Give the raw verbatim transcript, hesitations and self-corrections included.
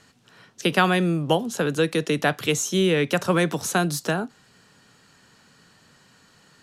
Ce qui est quand même bon, ça veut dire que tu es apprécié quatre-vingts pour cent du temps.